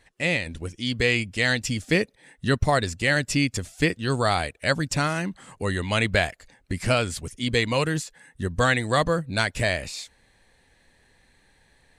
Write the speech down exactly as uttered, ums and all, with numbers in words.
And with eBay Guarantee Fit, your part is guaranteed to fit your ride every time or your money back. Because with eBay Motors, you're burning rubber, not cash.